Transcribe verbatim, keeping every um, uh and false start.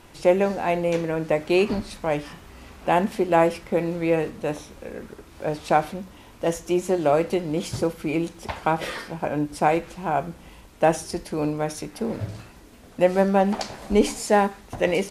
Stellung einnehmen und dagegen sprechen, dann vielleicht können wir das äh, schaffen, dass diese Leute nicht so viel Kraft und Zeit haben, das zu tun, was sie tun. Denn wenn man nichts sagt, dann ist